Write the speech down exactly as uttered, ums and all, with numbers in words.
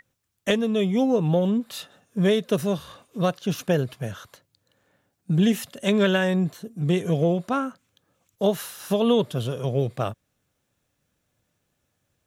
En een jonge mond weet ervoor wat gespeeld werd. Blijft Engeland bij Europa of verlaten ze Europa?